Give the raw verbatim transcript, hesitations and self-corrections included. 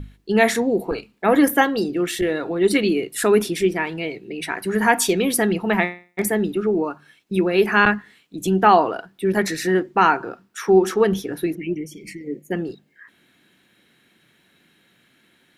应该是误会。然后这个三米就是我觉得这里稍微提示一下应该也没啥，就是它前面是三米后面还是三米，就是我以为它已经到了，就是它只是 bug 出出问题了，所以才一直显示三米。